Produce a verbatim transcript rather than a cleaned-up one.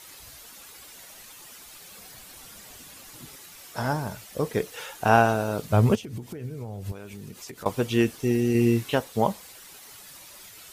Ah, ok. Euh, bah moi j'ai beaucoup aimé mon voyage au Mexique. En fait j'ai été quatre mois.